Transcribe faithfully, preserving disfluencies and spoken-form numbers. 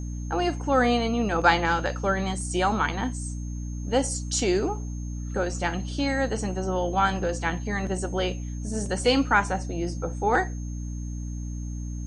And we have chlorine, and you know by now that chlorine is Cl minus. This two goes down here. This invisible one goes down here invisibly. This is the same process we used before.